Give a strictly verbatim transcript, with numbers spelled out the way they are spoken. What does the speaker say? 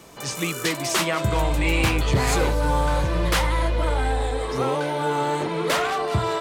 Just leave, baby, see, I'm gon' need you too.